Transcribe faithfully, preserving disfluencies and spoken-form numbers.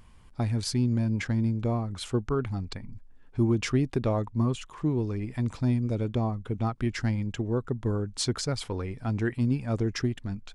I have seen men training dogs for bird hunting, who would treat the dog most cruelly and claim that a dog could not be trained to work a bird successfully under any other treatment.